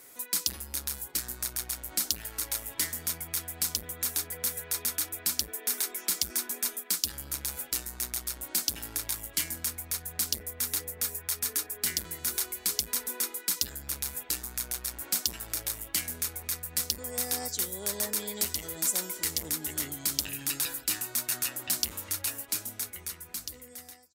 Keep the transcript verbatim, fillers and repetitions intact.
Jula minu